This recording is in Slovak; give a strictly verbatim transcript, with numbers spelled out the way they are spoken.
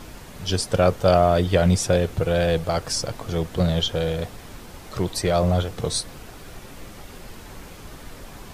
že strata Giannisa je pre Bucks akože úplne, že kruciálna, že proste